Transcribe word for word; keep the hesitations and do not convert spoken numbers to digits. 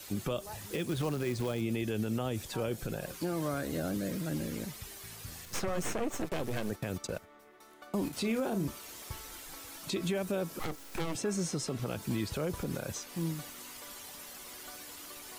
But it was one of these where you needed a knife to open it. Oh, right, yeah, I know, I know, yeah. So I say to the guy behind the counter, oh, do you, um, do, do you have a, a pair of scissors or something I can use to open this? Mm.